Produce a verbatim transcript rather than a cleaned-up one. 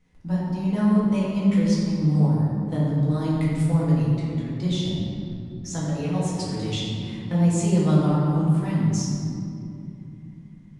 But do you know what may interest me more than the blind conformity to tradition? Somebody else's tradition that I see among our own friends.